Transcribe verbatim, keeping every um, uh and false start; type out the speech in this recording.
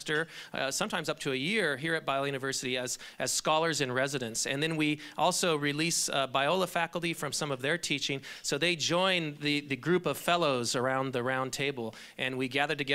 Uh, sometimes up to a year here at Biola University as, as scholars in residence. And then we also release uh, Biola faculty from some of their teaching, so they join the, the group of fellows around the round table, and we gather together